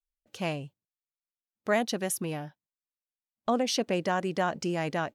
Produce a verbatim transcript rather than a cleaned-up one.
K. Branch of Isthmia. Ownership A.E.D.I.